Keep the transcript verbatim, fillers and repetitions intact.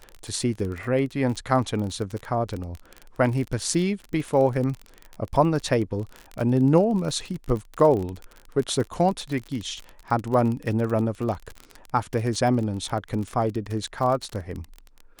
to see the radiant countenance of the cardinal, when he perceived before him upon the table an enormous heap of gold, which the Comte de Guiche had won in a run of luck, after his Eminence had confided his cards to him.